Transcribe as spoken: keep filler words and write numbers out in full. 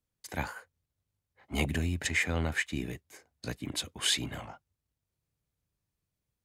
Strach. Někdo ji přišel navštívit, zatímco usínala.